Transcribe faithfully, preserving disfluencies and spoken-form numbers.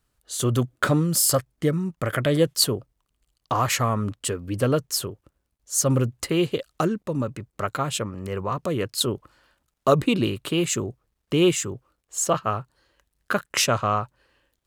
सुदुःखं सत्यं प्रकटयत्सु आशां च विदलत्सु समृद्धेः अल्पमपि प्रकाशं निर्वापयत्सु अभिलेखेषु तेषु सः कक्षः